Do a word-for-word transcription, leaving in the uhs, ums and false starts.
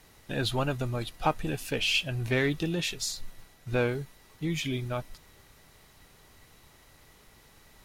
It is one of the most popular fish and very delicious, though usually not